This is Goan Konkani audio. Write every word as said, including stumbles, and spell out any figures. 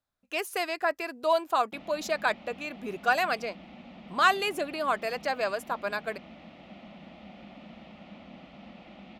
एकेच सेवेखातीर दोन फावटीं पयशे काडटकीर भिरकलें म्हाजें. मारली झगडीं हॉटेलाच्या वेवस्थापनाकडेन.